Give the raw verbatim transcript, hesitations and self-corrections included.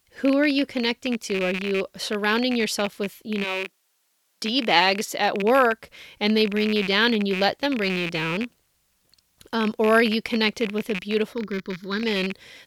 Who are you connecting to? Are you surrounding yourself with, you know, D-bags at work and they bring you down and you let them bring you down? Um, or are you connected with a beautiful group of women